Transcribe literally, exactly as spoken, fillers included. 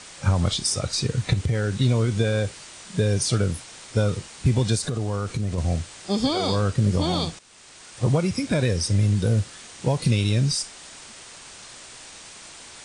how much it sucks here compared, you know, the the sort of the people just go to work and they go home, mm-hmm. go to work and they go mm-hmm. home. But what do you think that is? I mean, the, well, Canadians,